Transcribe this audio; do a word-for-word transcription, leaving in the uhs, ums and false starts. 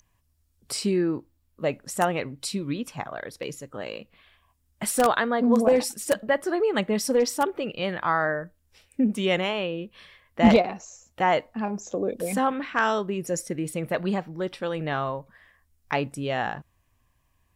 to like selling it to retailers basically. So I'm like, well, what? there's so that's what I mean. Like there's so there's something in our D N A that yes, that absolutely somehow leads us to these things that we have literally no idea.